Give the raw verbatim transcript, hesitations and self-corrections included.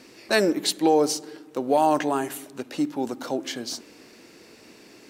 Then explores the wildlife, the people, the cultures.